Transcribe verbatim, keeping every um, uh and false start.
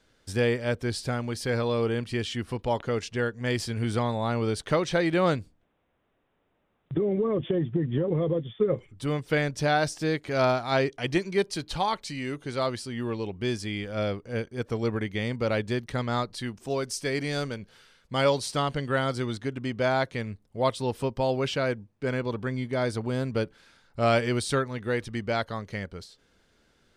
Day at this time, we say hello to M T S U football coach Derek Mason, who's on the line with us. Coach, how you doing? Doing well, Chase Big Joe. How about yourself? Doing fantastic. Uh, I, I didn't get to talk to you because obviously you were a little busy uh, at, at the Liberty game, but I did come out to Floyd Stadium and my old stomping grounds. It was good to be back and watch a little football. Wish I had been able to bring you guys a win, but uh, it was certainly great to be back on campus.